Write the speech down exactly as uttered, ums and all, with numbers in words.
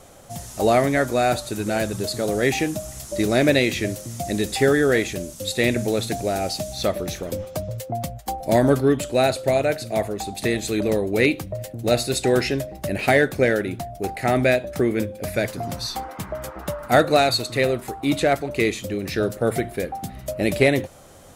allowing our glass to deny the discoloration, delamination, and deterioration standard ballistic glass suffers from. Armor Group's glass products offer substantially lower weight, less distortion, and higher clarity with combat-proven effectiveness. Our glass is tailored for each application to ensure a perfect fit, and it can include